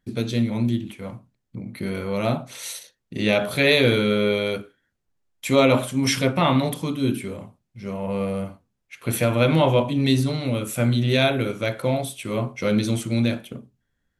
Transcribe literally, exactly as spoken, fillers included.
c'est pas déjà une grande ville, tu vois. Donc euh, voilà. Et après, euh, tu vois, alors moi, je serais pas un entre-deux, tu vois. Genre, euh, je préfère vraiment avoir une maison euh, familiale, euh, vacances, tu vois. Genre une maison secondaire, tu vois.